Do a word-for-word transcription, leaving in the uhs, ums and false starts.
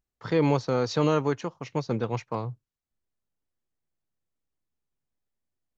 Après, moi, ça, si on a la voiture, franchement, ça me dérange pas, hein.